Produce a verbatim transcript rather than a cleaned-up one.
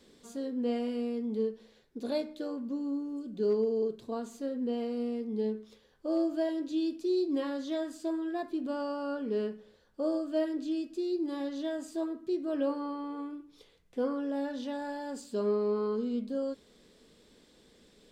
Semaine, drette au bout d'eau, trois semaines. Au vingiti nage sans la pibole, au vingiti nage sans pibolon. Quand la jasson eut d'autres